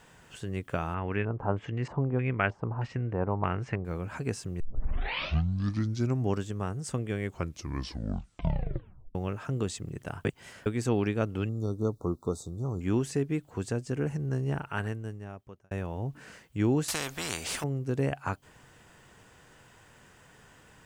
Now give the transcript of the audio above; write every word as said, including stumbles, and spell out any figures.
없으니까 우리는 단순히 성경이 말씀하신 대로만 생각을 하겠습니다. 무슨 일인지는 모르지만 성경의 관점에서 을 한 것입니다. 여기서 우리가 눈여겨볼 것은요, 요셉이 고자질을 했느냐 안 했느냐 보다요, 요셉이 형들의 악